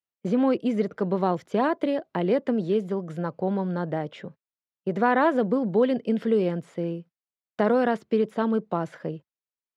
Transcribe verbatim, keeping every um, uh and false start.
Зимой изредка бывал в театре, а летом ездил к знакомым на дачу. И два раза был болен инфлюенцией. Второй раз перед самой Пасхой.